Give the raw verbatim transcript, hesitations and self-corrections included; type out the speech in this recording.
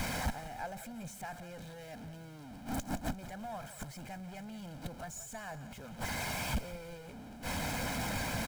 eh, alla fine sta per mh, metamorfosi, cambiamento, passaggio. Eh,